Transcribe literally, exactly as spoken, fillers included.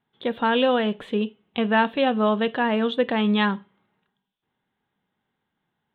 Κεφάλαιο έξι, εδάφια δώδεκα έως δεκαεννιά.